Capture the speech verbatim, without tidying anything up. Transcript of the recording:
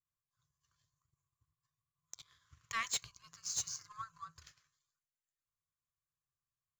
тачки две тысячи седьмой год